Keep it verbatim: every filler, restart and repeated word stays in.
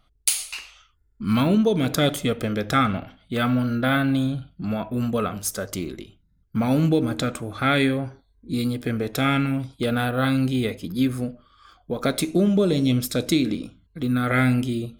Maumbo matatu ya pembe tano yamo ndani mwa umbo la mstatili. Maumbo matatu hayo yenye pembe tano yana rangi ya kijivu, wakati umbo lenye mstatili lina rangi